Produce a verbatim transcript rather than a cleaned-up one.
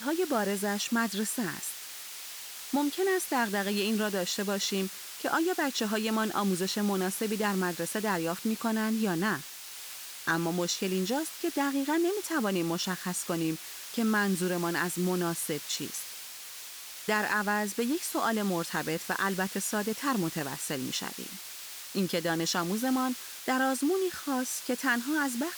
های بارزش مدرسه است. ممکن است دغدغه این را داشته باشیم که آیا بچه‌هایمان آموزش مناسبی در مدرسه دریافت می‌کنند یا نه. اما مشکل اینجاست که دقیقاً نمی‌توانیم مشخص کنیم که منظورمان از مناسب چیست. در عوض به یک سوال مرتبط و البته ساده‌تر متوسل می‌شویم. اینکه دانش آموزمان در آزمونی خاص که تنها از بخش